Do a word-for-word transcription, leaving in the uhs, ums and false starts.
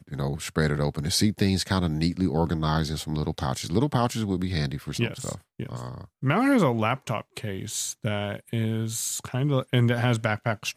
you know, spread it open and see things kind of neatly organized in some little pouches. Little pouches would be handy for some yes, stuff. Yes. Uh, Mallard has a laptop case that is kind of, and it has backpack